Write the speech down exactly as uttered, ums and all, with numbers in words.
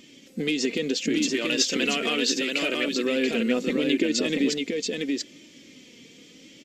music industry, music to be honest. Industry, I mean, I, I was at the Academy of the Road, and I think when you go to any of these, when you go to any of these